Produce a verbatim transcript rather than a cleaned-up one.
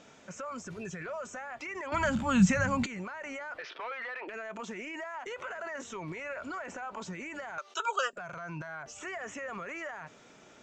Son se pone celosa, tienen unas pulseras con Kid Maria, spoiler, gana poseída, y para resumir, no estaba poseída, tampoco de parranda, se hacía de morida.